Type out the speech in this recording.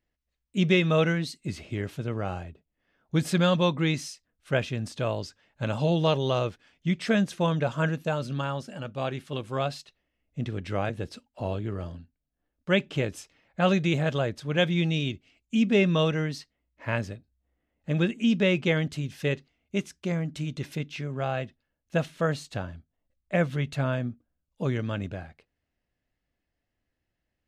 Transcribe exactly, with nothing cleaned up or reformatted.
eBay Motors is here for the ride. With some elbow grease, fresh installs, and a whole lot of love, you transformed one hundred thousand miles and a body full of rust into a drive that's all your own. Brake kits, L E D headlights, whatever you need, eBay Motors has it. And with eBay Guaranteed Fit, it's guaranteed to fit your ride the first time, every time, or your money back.